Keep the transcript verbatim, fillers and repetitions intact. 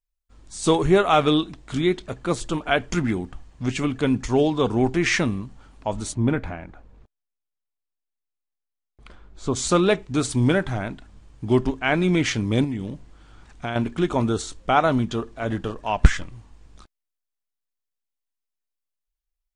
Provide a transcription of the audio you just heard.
So here I will create a custom attribute which will control the rotation of this minute hand. So select this minute hand, go to animation menu and click on this parameter editor option.